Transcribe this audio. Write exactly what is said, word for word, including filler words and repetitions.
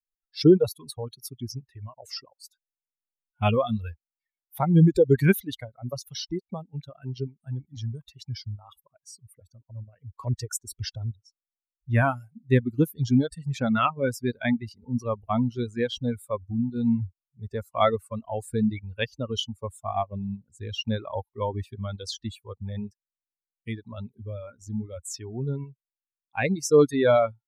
Schön, dass du uns heute zu diesem Thema aufschlaust. Hallo André. Fangen wir mit der Begrifflichkeit an. Was versteht man unter einem, einem ingenieurtechnischen Nachweis? Und vielleicht dann auch nochmal im Kontext des Bestandes. Ja, der Begriff ingenieurtechnischer Nachweis wird eigentlich in unserer Branche sehr schnell verbunden mit der Frage von aufwendigen rechnerischen Verfahren. Sehr schnell auch, glaube ich, wenn man das Stichwort nennt, redet man über Simulationen. Eigentlich sollte ja